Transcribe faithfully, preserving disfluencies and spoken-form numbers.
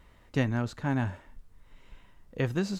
Again, that was kind of... If this is